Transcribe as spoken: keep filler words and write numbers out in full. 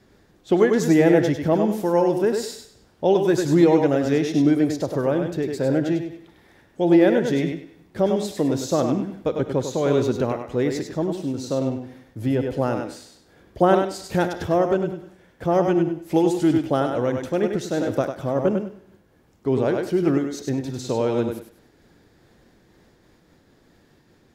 So where does the energy come for all of this? All of this reorganization, moving stuff around, takes energy. Well, the energy comes from the sun, but because soil is a dark place, it comes from the sun via plants. Plants catch carbon. Carbon flows through the plant. Around twenty percent of that carbon goes out through the roots into the soil and